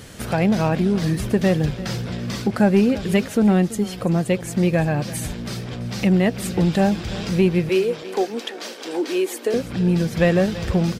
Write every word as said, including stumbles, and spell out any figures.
Freien Radio Höchste Welle, U K W sechsundneunzig Komma sechs Megahertz. Im Netz unter w w w punkt wueste Bindestrich welle punkt